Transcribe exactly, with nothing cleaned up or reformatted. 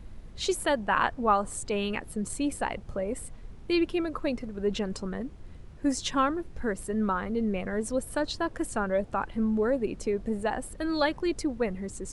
She said that, while staying at some seaside place, they became acquainted with a gentleman, whose charm of person, mind, and manners was such that Cassandra thought him worthy to possess and likely to win her sister.